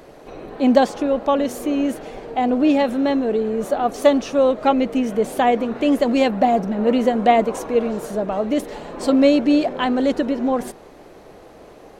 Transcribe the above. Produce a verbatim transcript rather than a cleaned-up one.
industrial policies, and we have memories of central committees deciding things, and we have bad memories and bad experiences about this. So maybe I'm a little bit more